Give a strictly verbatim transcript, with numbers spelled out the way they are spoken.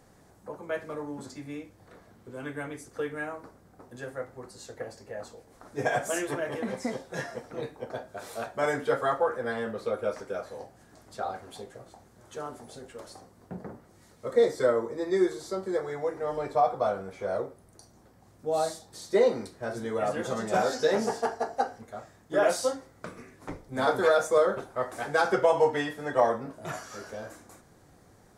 Welcome back to Metal Rules T V, where the underground meets the playground, and Jeff Rappaport's a sarcastic asshole. Yes. My name is Matt Gibbons. My name is Jeff Rappaport, and I am a sarcastic asshole. Charlie from Sync Trust. John from Sync Trust. Okay, so in the news is something that we wouldn't normally talk about in the show. Why? Sting has a new is album coming out. Sting? Okay. Yes. The wrestler? Not the wrestler. Okay. Not the bumblebee from the garden. Oh, okay.